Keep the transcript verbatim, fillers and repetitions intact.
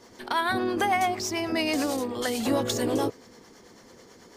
Anteeksi minulle juoksen loppuun.